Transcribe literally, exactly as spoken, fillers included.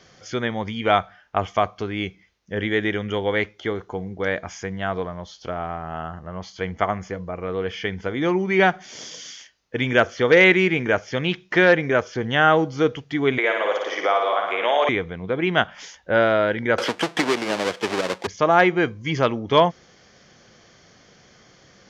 un'azione emotiva al fatto di rivedere un gioco vecchio che comunque ha segnato la nostra, la nostra infanzia barra adolescenza videoludica. Ringrazio Veri, ringrazio Nick, ringrazio Gnauz, tutti quelli che hanno partecipato, anche Inori che è venuta prima, uh, ringrazio tutti quelli che hanno partecipato a questa live, vi saluto.